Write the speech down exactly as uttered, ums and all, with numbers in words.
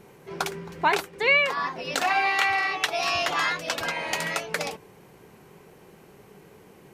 Faster! Happy birthday!